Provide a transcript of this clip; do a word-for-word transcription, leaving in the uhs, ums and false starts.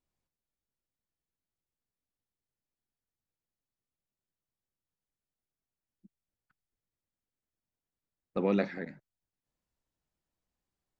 طب اقول لك حاجه.